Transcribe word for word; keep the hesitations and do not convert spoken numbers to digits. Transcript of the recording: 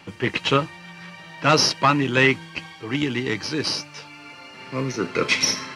the picture, does Bunny Lake really exist? What was it, Duchess?